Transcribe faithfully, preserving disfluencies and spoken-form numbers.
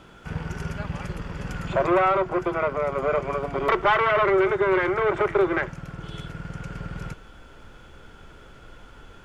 சரியான போட்டு நடக்குது அந்த பேரை முழுக்க பார்வையாளர்கள் நின்றுக்குங்க. இன்னும் ஒரு சுற்று இருக்குண்ணே.